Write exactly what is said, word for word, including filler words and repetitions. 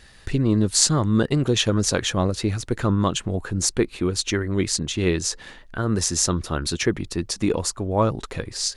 Opinion of some, English homosexuality has become much more conspicuous during recent years, and this is sometimes attributed to the Oscar Wilde case.